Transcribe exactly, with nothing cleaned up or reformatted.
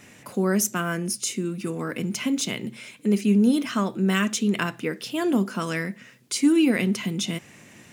corresponds to your intention. And if you need help matching up your candle color to your intention,